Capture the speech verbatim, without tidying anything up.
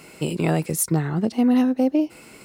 And you're like, is now the time I have a baby?